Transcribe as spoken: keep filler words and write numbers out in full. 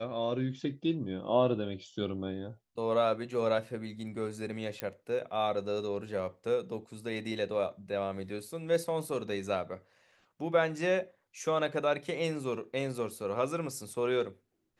Ağrı yüksek değil mi ya? Ağrı demek istiyorum ben ya. Doğru abi. Coğrafya bilgin gözlerimi yaşarttı. Ağrı Dağı doğru cevaptı. dokuzda yedi ile doğa- devam ediyorsun ve son sorudayız abi. Bu bence şu ana kadarki en zor en zor soru. Hazır mısın? Soruyorum.